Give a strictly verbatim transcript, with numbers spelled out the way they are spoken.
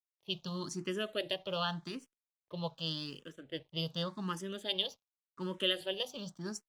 Si tú, si te has dado cuenta, pero antes, como que, o sea, te, te digo como hace unos años, como que las faldas y vestidos